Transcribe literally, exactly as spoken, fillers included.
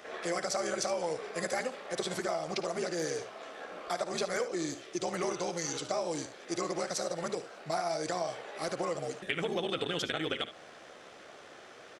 que hemos alcanzado y realizado en este año. Esto significa mucho para mí, ya que a esta provincia me dio y, y todos mis logros, todos mis resultados y, y todo lo que pueda alcanzar hasta el momento va dedicado a, a este pueblo de Camagüey. El mejor jugador del torneo centenario del C A P.